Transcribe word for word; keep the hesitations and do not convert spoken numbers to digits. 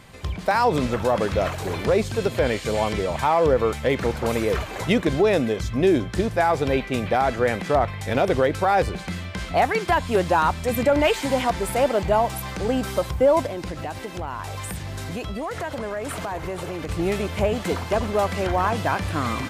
Thousands of rubber ducks will race to the finish along the Ohio River April twenty-eighth. You could win this new two thousand eighteen Dodge Ram truck and other great prizes. Every duck you adopt is a donation to help disabled adults lead fulfilled and productive lives. Get your duck in the race by visiting the community page at W L K Y dot com.